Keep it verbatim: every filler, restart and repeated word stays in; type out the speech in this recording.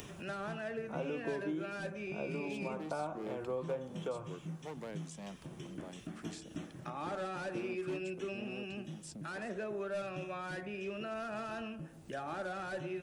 Hello baby, hello Mata and Rogan Josh. More by example than by precept. ஆராதிருந்தும் அனகவுரம் வாடியுனான் யாராதி